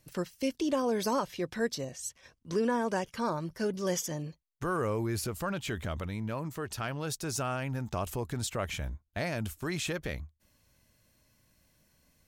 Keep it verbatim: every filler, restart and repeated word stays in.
for fifty dollars off your purchase. Blue Nile dot com, code LISTEN. Burrow is a furniture company known for timeless design and thoughtful construction, and free shipping.